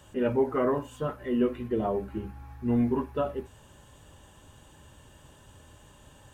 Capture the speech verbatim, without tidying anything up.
e la bocca rossa e gli occhi glauchi, non brutta e